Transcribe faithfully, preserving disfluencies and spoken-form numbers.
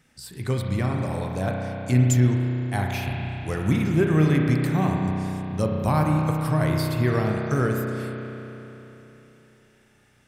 It goes beyond all of that into action, where we literally become the body of Christ here on earth